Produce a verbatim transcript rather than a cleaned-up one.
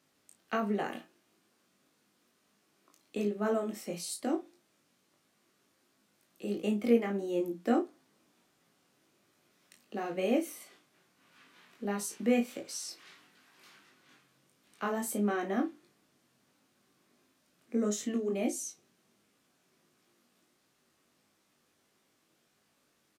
hablar, el baloncesto, el entrenamiento, la vez, las veces, a la semana, los lunes,